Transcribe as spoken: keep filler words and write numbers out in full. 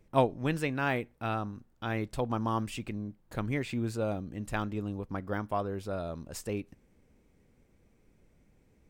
Oh, Wednesday night, um, I told my mom she can come here. She was um, in town dealing with my grandfather's um, estate.